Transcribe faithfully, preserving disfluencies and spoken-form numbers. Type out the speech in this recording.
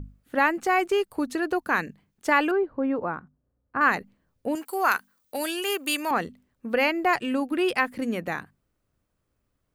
ᱯᱷᱨᱟᱱᱪᱟᱭᱡᱤ ᱠᱷᱩᱪᱨᱟᱹ ᱫᱚᱠᱟᱱ ᱪᱟᱹᱞᱩᱭ ᱦᱩᱭᱩᱜᱼᱟ ᱟᱨ ᱩᱱᱠᱩᱣᱟᱜ 'ᱚᱱᱞᱤ ᱵᱤᱢᱚᱞ' ᱵᱨᱮᱱᱰᱟᱜ ᱞᱩᱜᱽᱲᱤᱭ ᱟᱹᱠᱷᱨᱤᱧ ᱮᱫᱟ ᱾